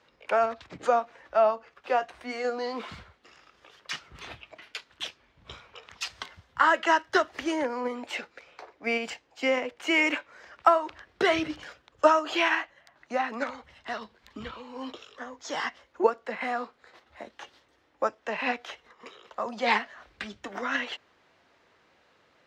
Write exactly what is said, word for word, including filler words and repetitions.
Oh, oh, oh, got the feeling. I got the feeling to be rejected. Oh, baby. Oh, yeah. Yeah, no. Hell, no. Oh, yeah. What the hell? Heck. What the heck? Oh, yeah. Beat the right.